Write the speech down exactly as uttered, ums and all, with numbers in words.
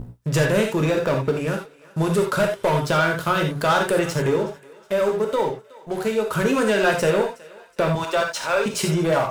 जॾहिं कुरियर कंपनीअ मुंहिंजो खत पहुचाइण खां इनकार करे छॾियो ऐं उबतो मूंखे इहो खणी वञण लाइ चयो त मुंहिंजा छह ई छिजी विया।